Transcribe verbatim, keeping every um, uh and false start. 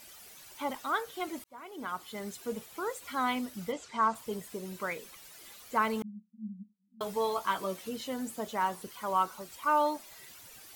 had on-campus dining options for the first time this past Thanksgiving break. Dining available at locations such as the Kellogg Hotel,